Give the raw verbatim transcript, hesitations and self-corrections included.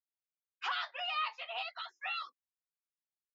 Hungry action! Here goes Ruth!